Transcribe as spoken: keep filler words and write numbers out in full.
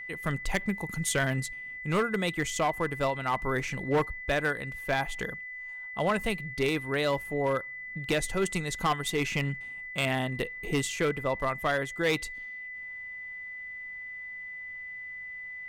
from technical concerns in order to make your software development operation work better and faster. I want to thank Dave Rael for guest hosting this conversation, and his show Developer on Fire is great.